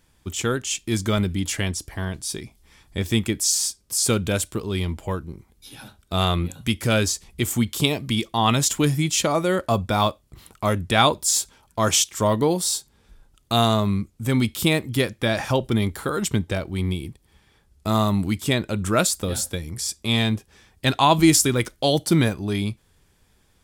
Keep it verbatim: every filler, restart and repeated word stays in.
The church is going to be transparency. I think it's so desperately important. Yeah. Um, yeah. Because if we can't be honest with each other about our doubts, our struggles, um, then we can't get that help and encouragement that we need. Um, we can't address those yeah. things. And and obviously, like, ultimately,